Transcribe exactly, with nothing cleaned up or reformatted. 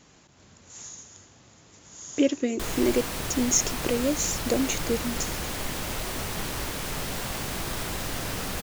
первый нагатинский проезд дом четырнадцать